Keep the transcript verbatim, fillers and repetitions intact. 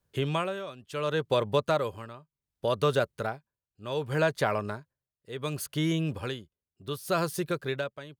ହିମାଳୟ ଅଞ୍ଚଳରେ ପର୍ବତାରୋହଣ, ପଦଯାତ୍ରା, ନୌଭେଳା ଚାଳନା ଏବଂ ସ୍କିଇଂ ଭଳି ଦୁଃସାହସିକ କ୍ରୀଡ଼ା ପାଇଁ